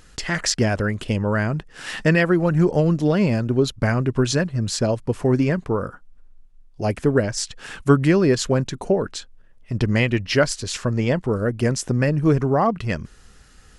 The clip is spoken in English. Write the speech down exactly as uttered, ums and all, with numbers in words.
tax gathering came around, and everyone who owned land was bound to present himself before the emperor. Like the rest, Virgilius went to court and demanded justice from the emperor against the men who had robbed him.